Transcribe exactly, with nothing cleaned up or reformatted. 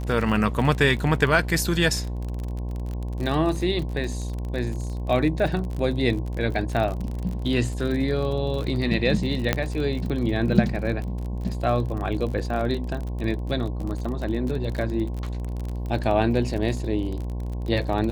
Hermano, ¿cómo te, cómo te va? ¿Qué estudias? No, sí, pues, pues ahorita voy bien, pero cansado. Y estudio ingeniería civil, ya casi voy culminando la carrera. He estado como algo pesado ahorita. En el- bueno, como estamos saliendo, ya casi acabando el semestre y, y acabando